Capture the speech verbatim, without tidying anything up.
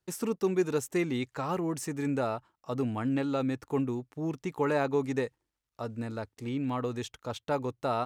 ಕೆಸ್ರು ತುಂಬಿದ್ ರಸ್ತೆಲಿ ಕಾರ್ ಓಡ್ಸಿದ್ರಿಂದ ಅದು ಮಣ್ಣೆಲ್ಲ ಮೆತ್ಕೊಂಡು ಪೂರ್ತಿ ಕೊಳೆ ಆಗೋಗಿದೆ. ಅದ್ನೆಲ್ಲ ಕ್ಲೀನ್ ಮಾಡೋದೆಷ್ಟ್ ಕಷ್ಟ ಗೊತ್ತಾ?